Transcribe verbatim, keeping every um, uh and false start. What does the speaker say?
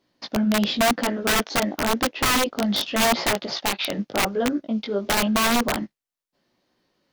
Transformation converts an arbitrary constraint satisfaction problem into a binary one.